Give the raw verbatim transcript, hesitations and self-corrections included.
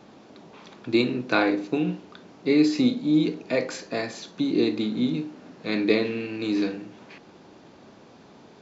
Din Tai Fung, A C E X S P A D E and Denizen